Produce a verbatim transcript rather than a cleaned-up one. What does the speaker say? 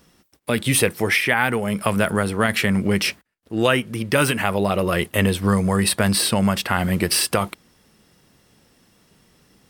like you said, foreshadowing of that resurrection, which light, he doesn't have a lot of light in his room where he spends so much time and gets stuck.